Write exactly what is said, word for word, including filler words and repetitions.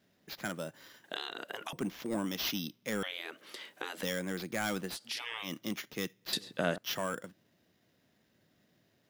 It's kind of a uh, an open forum-ishy area uh, there, and there's a guy with this giant, intricate uh, chart of